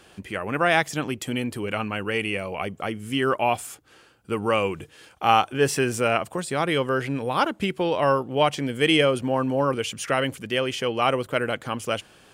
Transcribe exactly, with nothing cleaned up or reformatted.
N P R. Whenever I accidentally tune into it on my radio, I, I veer off the road. Uh, this is, uh, of course, the audio version. A lot of people are watching the videos more and more. They're subscribing for The Daily Show, louder with crowder dot com slash